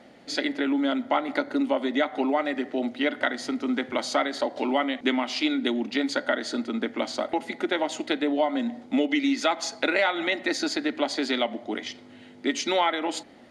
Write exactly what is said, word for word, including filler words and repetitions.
să intre lumea în panică când va vedea coloane de pompieri care sunt în deplasare sau coloane de mașini de urgență care sunt în deplasare. Vor fi câteva sute de oameni mobilizați realmente să se deplaseze la București. Deci nu are rost